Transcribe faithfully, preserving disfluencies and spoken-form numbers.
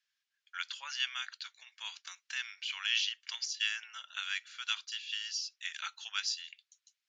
Le troisième acte comporte un thème sur l'Égypte ancienne avec feux d'artifice et acrobaties.